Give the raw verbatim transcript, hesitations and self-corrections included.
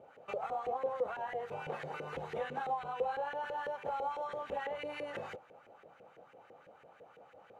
alright. You know I welcome all days.